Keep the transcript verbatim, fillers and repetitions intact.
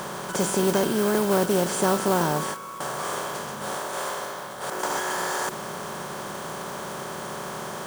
to see that you are worthy of self-love.